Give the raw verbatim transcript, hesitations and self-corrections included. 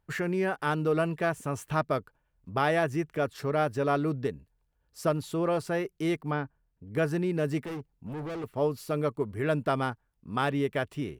रोशनीय आन्दोलनका संस्थापक बायाजिदका छोरा जलालुद्दिन सन् सोह्र सय एकमा गजनी नजिकै मुगल फौजसँगको भिडन्तमा मारिएका थिए।